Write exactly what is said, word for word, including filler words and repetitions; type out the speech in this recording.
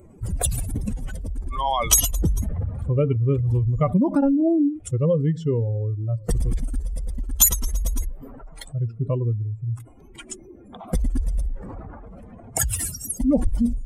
No alzo. Στο δέντρο, στο δέντρο, στο δέντρο. Κάτω, εδώ καρανιόλ. Μετά μας δείξει ο λάστος αυτό. Θα ρίξω και το άλλο δέντρο. Λόχι.